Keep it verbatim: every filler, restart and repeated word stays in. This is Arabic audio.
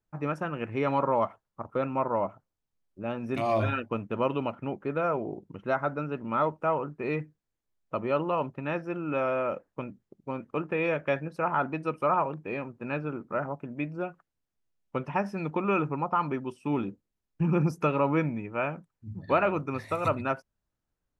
دي مثلا غير هي مره واحده، حرفيا مره واحده. لا نزلت اه. بقى، كنت برضو مخنوق كده ومش لاقي حد انزل معاه وبتاع، وقلت ايه طب يلا، قمت نازل. آه، كنت كنت قلت ايه، كانت نفسي رايحه على البيتزا بصراحه، قلت ايه قمت نازل رايح واكل بيتزا. كنت حاسس ان كل اللي في المطعم بيبصوا لي مستغربيني، فاهم؟ وانا كنت مستغرب نفسي.